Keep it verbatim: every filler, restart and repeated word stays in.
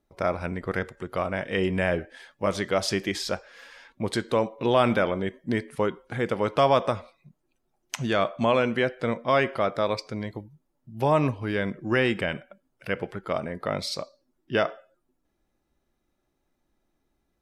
täällähän niin republikaaneja ei näy, varsinkaan Cityssä. Mutta sitten tuon Landella niitä, niitä voi, heitä voi tavata. Ja mä olen viettänyt aikaa tällaisten niin kuin vanhojen Reagan-republikaanien kanssa. Ja